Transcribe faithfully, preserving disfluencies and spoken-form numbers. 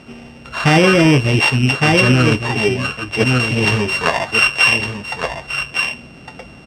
Higher elevation, higher general core, general crop, general crop.